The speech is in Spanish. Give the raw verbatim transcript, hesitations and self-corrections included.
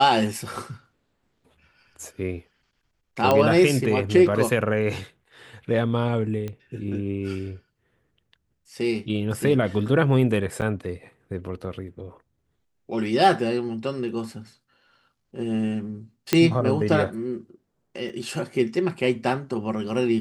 Ah, eso. Sí, Está porque la buenísimo, gente me parece chico. re, re amable y, Sí, y no sé, sí. la cultura es muy interesante de Puerto Rico. Olvídate, hay un montón de cosas. Eh, sí, ¿Vos a me dónde gusta. irías? mm, eh, y yo, es que el tema es que hay tanto por recorrer